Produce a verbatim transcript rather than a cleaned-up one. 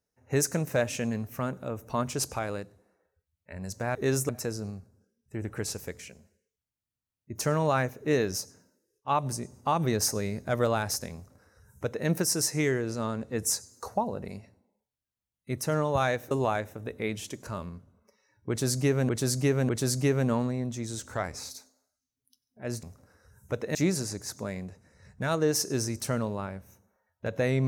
His confession in front of Pontius Pilate and his baptism is baptism through the crucifixion. Eternal life is obviously everlasting, but the emphasis here is on its quality. Eternal life, the life of the age to come, which is given, which is given, which is given only in Jesus Christ. As, but the, Jesus explained, now this is eternal life, that they may